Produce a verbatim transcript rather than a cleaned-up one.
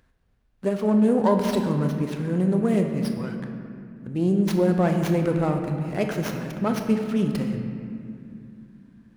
Therefore no obstacle must be thrown in the way of his work. The means whereby his labour power can be exercised must be free to him.